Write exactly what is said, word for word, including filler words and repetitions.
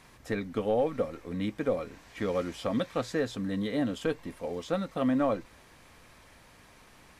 Til Gravdal og Nipedal kjører du samme trasé som linje sytten fra Åsane terminal